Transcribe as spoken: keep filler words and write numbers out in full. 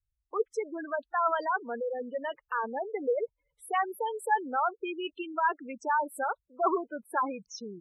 उच्च गुणवत्तावाला मनोरंजनक आनंद लेल सैमसंग सँ नव टीवी किनबाक विचार सँ बहुत उत्साहित छी।